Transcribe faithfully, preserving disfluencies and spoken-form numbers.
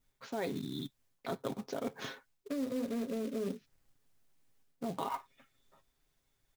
臭いなって思っちゃう。うんうんうんうんうん。なんか